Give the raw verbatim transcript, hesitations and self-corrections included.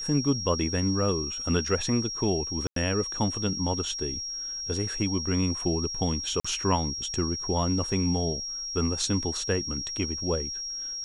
Nathan Goodbody then rose, and addressing the court with an air of confident modesty, as if he were bringing forward a point so strong as to require nothing more than the simple statement to give it weight,